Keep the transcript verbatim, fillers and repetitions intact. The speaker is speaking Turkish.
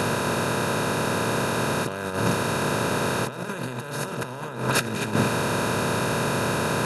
Aynen. Ben de dersler tamamen silmişim.